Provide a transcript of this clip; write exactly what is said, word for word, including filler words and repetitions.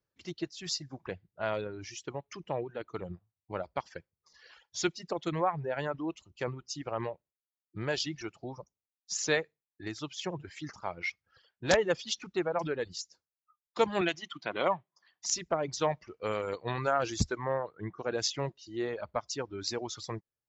Cliquez dessus s'il vous plaît, euh, justement tout en haut de la colonne. Voilà, parfait. Ce petit entonnoir n'est rien d'autre qu'un outil vraiment magique, je trouve. C'est les options de filtrage. Là, il affiche toutes les valeurs de la liste. Comme on l'a dit tout à l'heure, si par exemple, euh, on a justement une corrélation qui est à partir de zéro virgule soixante-quinze